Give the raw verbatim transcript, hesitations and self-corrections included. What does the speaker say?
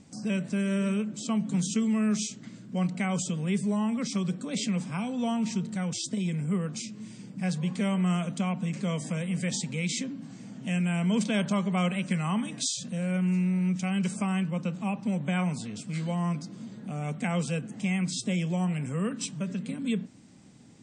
that uh, some consumers want cows to live longer. So the question of how long should cows stay in herds has become uh, a topic of uh, investigation. And uh, mostly I talk about economics, um, trying to find what that optimal balance is. We want uh, cows that can't stay long in herds, but there can be a